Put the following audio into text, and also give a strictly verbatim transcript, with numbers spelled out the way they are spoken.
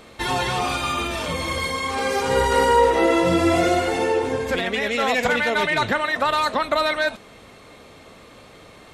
Mira, mira, mira, mira, qué bonito, mira qué bonita la contra del Betis.